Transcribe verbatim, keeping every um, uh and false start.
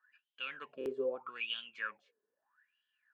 turned the case over to a young judge.